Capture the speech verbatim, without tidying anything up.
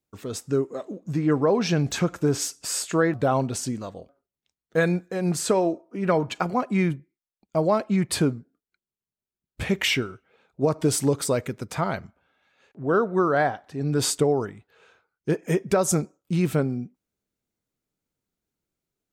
surface, the uh, the erosion took this straight down to sea level. And and so, you know, I want you I want you to picture what this looks like at the time. Where we're at in this story, it, it doesn't even